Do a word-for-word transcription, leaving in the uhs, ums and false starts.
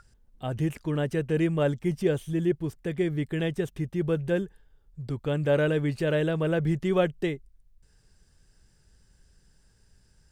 आधीच कुणाच्या तरी मालकीची असलेली पुस्तके विकण्याच्या स्थितीबद्दल दुकानदाराला विचारायला मला भीती वाटते.